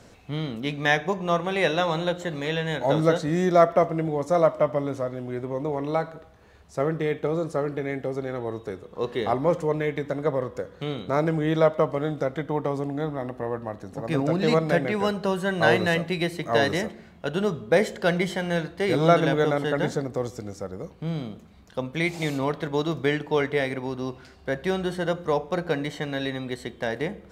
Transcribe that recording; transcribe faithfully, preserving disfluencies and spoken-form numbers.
ಹ್ಮ್ ಈಗ MacBook normally ಎಲ್ಲ ಒಂದ್ ಲಕ್ಷದ ಮೇಲೇನೆ ಇರ್ತವೆ ಒಂದು ಲಕ್ಷ ಈ ಲ್ಯಾಪ್ಟಾಪ್ ನಿಮಗೆ ಹೊಸ ಲ್ಯಾಪ್ಟಾಪ್ ಅಲ್ಲಿ ಸರ್ ನಿಮಗೆ ಇದು ಬಂದು one lac seventy eight thousand seventy nine thousand ಏನೋ ಬರುತ್ತೆ ಇದು ಆಲ್ಮೋಸ್ಟ್ ಒನ್ ಏಯ್ಟಿ ತನಕ ಬರುತ್ತೆ ನಾನು ನಿಮ್ಗೆ ಈ ಲ್ಯಾಪ್ಟಾಪ್ ಬಂದು ತರ್ಟಿ ಟೂ ತೌಸಂಡ್ಗೆ ನಾನು ಪ್ರೊವೈಡ್ ಮಾಡ್ತೀನಿ sir thirty one thousand nine ನೈಂಟಿಗೆ ಸಿಗ್ತಾ ಇದೆ ಅದನ್ನು ಬೆಸ್ಟ್ ಕಂಡೀಷನ್ ಇರುತ್ತೆ ಎಲ್ಲ ನಿಮಗೆ ನಾನು ಕಂಡೀಷನ್ ತೋರಿಸ್ತೀನಿ ಸರ್ ಇದು ಹ್ಮ್ ಕಂಪ್ಲೀಟ್ ನೀವು ನೋಡ್ತಿರ್ಬೋದು ಬಿಲ್ಡ್ ಕ್ವಾಲಿಟಿ ಆಗಿರ್ಬೋದು ಪ್ರತಿಯೊಂದು ಸದ ಪ್ರಾಪರ್ ಕಂಡೀಷನ್ ಅಲ್ಲಿ ನಿಮಗೆ ಸಿಗ್ತಾ ಇದೆ